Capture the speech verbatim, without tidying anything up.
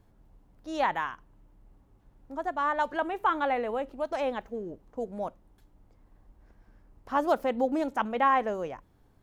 เกลียดอ่ะมันก็จะบ้าเราเราไม่ฟังอะไรเลยเว้ยคิดว่าตัวเองอ่ะถูกถูกหมดพาสเวิร์ด Facebook มันยังจำไม่ได้เลยอ่ะ